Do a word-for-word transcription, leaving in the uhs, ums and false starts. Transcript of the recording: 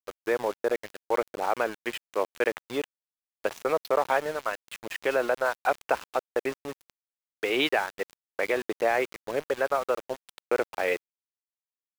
زي ما قلت لك ان فرص العمل مش متوفره كتير، بس انا بصراحه يعني انا ما عنديش مشكله ان انا افتح حتى بيزنس بعيد عن المجال بتاعي، المهم ان انا اقدر اكون مستقر في حياتي.